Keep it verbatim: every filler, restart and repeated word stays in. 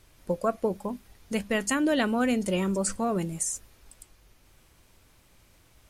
poco a poco despertando el amor entre ambos jóvenes.